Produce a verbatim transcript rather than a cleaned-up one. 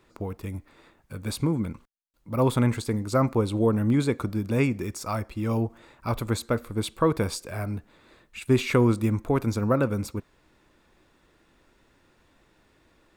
supporting uh, this movement. But also an interesting example is Warner Music, who delayed its I P O out of respect for this protest, and this shows the importance and relevance with